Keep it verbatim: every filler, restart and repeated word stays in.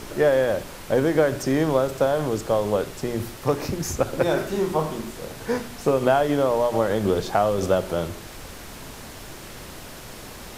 Yeah, yeah. I think our team last time was called what? Team fucking suck. Yeah, team fucking suck. So now you know a lot more English. How has that been?